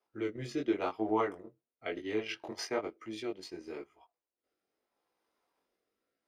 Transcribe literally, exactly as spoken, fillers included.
Le musée de l'Art wallon à Liège conserve plusieurs de ses œuvres.